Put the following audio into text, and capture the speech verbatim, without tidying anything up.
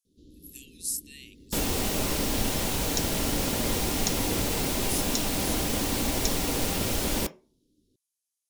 those things.